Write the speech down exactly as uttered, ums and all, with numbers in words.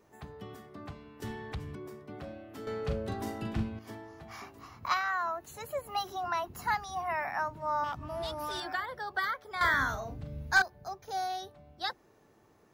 Ouch, this is making my tummy hurt a lot more. Nixie, you gotta go back now. Oh, okay. Yep.